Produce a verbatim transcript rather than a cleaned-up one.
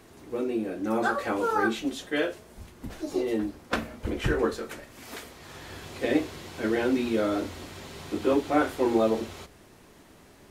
run the uh, nozzle calibration script and make sure it works okay. Okay, I ran the, uh, the build platform level